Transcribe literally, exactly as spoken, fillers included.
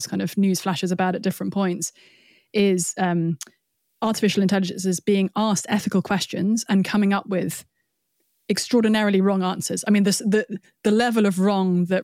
kind of news flashes about at different points, is um, artificial intelligence is being asked ethical questions and coming up with extraordinarily wrong answers. I mean, this, the the level of wrong that